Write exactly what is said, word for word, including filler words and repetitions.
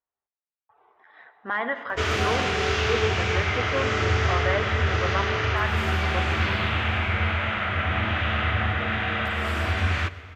Meine Fraktion steht die Verwirklichung des Orwellschen Überwachungsstaates.